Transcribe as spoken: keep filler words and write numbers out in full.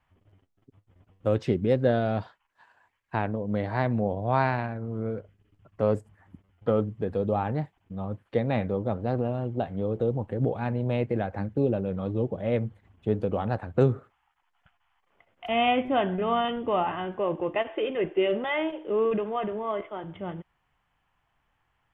Tớ chỉ biết ờ, Hà Nội mười hai mùa hoa. Tớ tớ để tớ đoán nhé, nó cái này tớ cảm giác nó lại nhớ tới một cái bộ anime tên là Tháng Tư là lời nói dối của em, cho nên tớ đoán là tháng tư. Ê, chuẩn luôn của của của ca sĩ nổi tiếng đấy. Ừ, đúng rồi, đúng rồi, chuẩn chuẩn.